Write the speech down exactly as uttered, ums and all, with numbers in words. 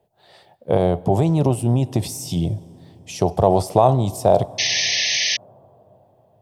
Повинні розуміти всі, що в православній церкві